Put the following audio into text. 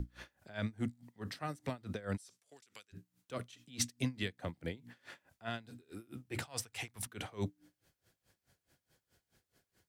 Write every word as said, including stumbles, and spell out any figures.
um, who were transplanted there and supported by the Dutch East India Company. And because the Cape of Good Hope